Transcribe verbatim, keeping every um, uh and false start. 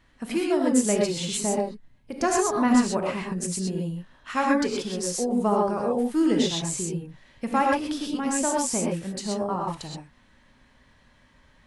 A few moments later she said, "It does not matter what happens to me, how ridiculous or vulgar or foolish I seem, if I can keep myself safe until after."